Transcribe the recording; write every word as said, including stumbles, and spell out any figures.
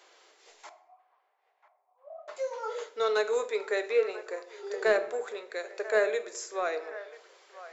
но она глупенькая беленькая такая пухленькая такая любит слаймы